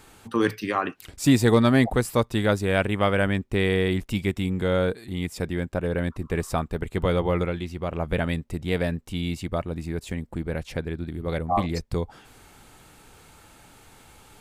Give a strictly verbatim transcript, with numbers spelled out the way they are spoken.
verticali. Sì, secondo me in quest'ottica si arriva veramente, il ticketing inizia a diventare veramente interessante, perché poi dopo allora lì si parla veramente di eventi, si parla di situazioni in cui per accedere tu devi pagare un biglietto.